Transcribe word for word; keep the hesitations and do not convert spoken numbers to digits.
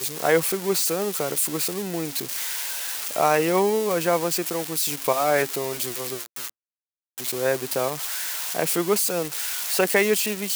Aí eu fui gostando, cara, fui gostando muito. Aí eu já avancei para um curso de Python, de web e tal. Aí fui gostando. Só que aí eu tive